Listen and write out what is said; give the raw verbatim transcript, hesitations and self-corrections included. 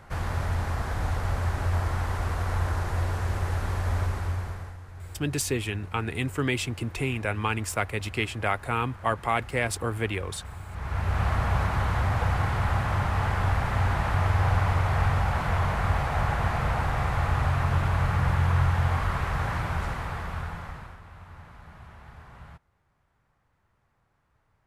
Decision on the information contained on mining stock education dot com, our podcasts or videos.